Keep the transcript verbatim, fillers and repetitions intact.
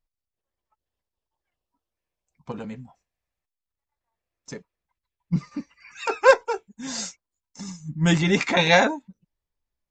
Por lo mismo. Sí. ¿Me queréis cagar?